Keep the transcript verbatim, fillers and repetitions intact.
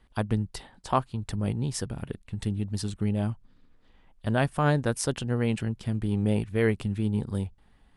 I'd been t- talking to my niece about it," continued Missus Greenough, "and I find that such an arrangement can be made very conveniently.